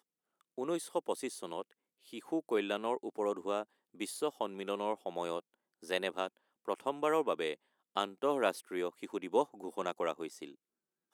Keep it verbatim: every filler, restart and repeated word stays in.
ঊনৈছশ পঁচিছ চনত শিশু কল্যাণৰ ওপৰত হোৱা বিশ্ব সন্মিলনৰ সময়ত জেনেভাত প্ৰথমবাৰৰ বাবে আন্তঃৰাষ্ট্ৰীয় শিশু দিৱস ঘোষণা কৰা হৈছিল।